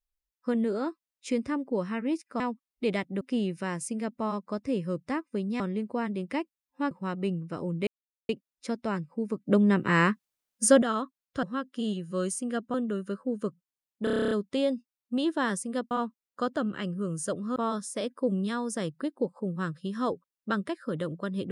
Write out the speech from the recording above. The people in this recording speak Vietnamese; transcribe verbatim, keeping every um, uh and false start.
Hơn nữa, chuyến thăm của Harris có để đạt được Kỳ và Singapore có thể hợp tác với nhau liên quan đến cách Hoa hòa bình và ổn định cho toàn khu vực Đông Nam Á. Do đó, thỏa thuận Hoa Kỳ với Singapore đối với khu vực. Đầu tiên, Mỹ và Singapore có tầm ảnh hưởng rộng hơn sẽ cùng nhau giải quyết cuộc khủng hoảng khí hậu bằng cách khởi động quan hệ